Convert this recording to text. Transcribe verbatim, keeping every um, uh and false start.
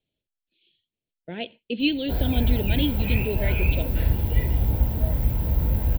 right? If you lose someone due to money, you didn't do a very good job.